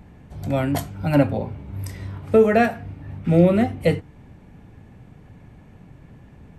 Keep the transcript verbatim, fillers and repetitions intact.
One അങ്ങനെ പോവാം. അപ്പോൾ ഇവിടെ മൂന്ന്